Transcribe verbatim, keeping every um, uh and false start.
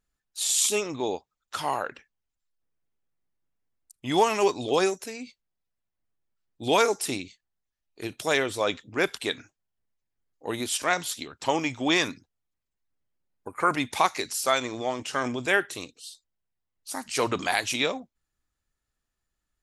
single card. You want to know what loyalty? Loyalty is players like Ripken or Yastrzemski or Tony Gwynn or Kirby Puckett signing long-term with their teams. It's not Joe DiMaggio.